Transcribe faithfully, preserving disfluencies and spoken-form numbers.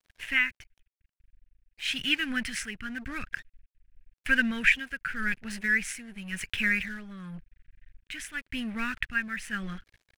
fact, she even went to sleep on the brook, for the motion of the current was very soothing as it carried her along, just like being rocked by Marcella.